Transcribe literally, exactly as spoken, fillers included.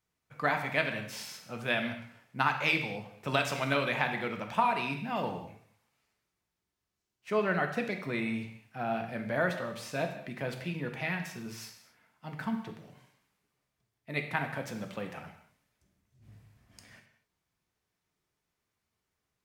graphic evidence of them not able to let someone know they had to go to the potty. No. Children are typically uh, embarrassed or upset because peeing your pants is uncomfortable. And it kind of cuts into playtime.